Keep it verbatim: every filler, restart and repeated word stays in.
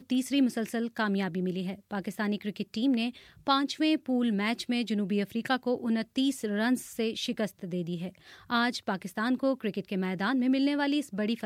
तीसरी मुसलसल कामयाबी मिली है। पाकिस्तानी क्रिकेट टीम ने पांचवें पूल मैच में जनूबी अफ्रीका को उनतीस रन से शिकस्त दे दी है। आज पाकिस्तान को क्रिकेट के मैदान में मिलने वाली इस बड़ी